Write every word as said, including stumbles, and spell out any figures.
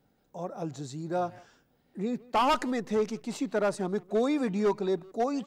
और अल जजीरा ताक में थे कि किसी तरह से हमें कोई वीडियो क्लिप, कोई